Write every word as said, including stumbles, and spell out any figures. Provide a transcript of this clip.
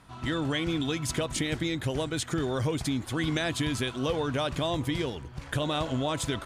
Your reigning Leagues Cup champion Columbus Crew are hosting three matches at Lower dot com Field. Come out and watch the